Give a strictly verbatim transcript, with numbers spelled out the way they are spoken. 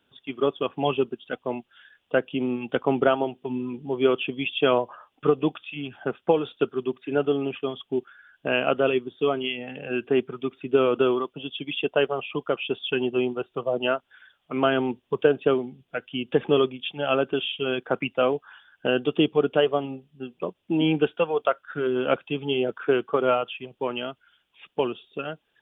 Wrocław może być taką, takim, taką bramą. Mówię oczywiście o produkcji w Polsce, produkcji na Dolnym Śląsku, a dalej wysyłanie tej produkcji do, do Europy. Rzeczywiście Tajwan szuka przestrzeni do inwestowania. Mają potencjał taki technologiczny, ale też kapitał. Do tej pory Tajwan no, nie inwestował tak aktywnie jak Korea czy Japonia w Polsce.